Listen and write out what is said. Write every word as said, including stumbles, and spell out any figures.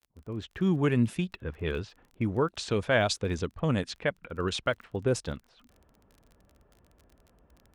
With those two wooden feet of his, he worked so fast that his opponents kept at a respectful distance.